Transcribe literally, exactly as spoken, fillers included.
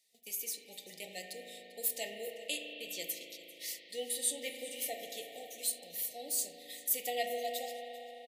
testés sous contrôle dermato, ophtalmo et pédiatrique. Donc ce sont des produits fabriqués en plus en France. C'est un laboratoire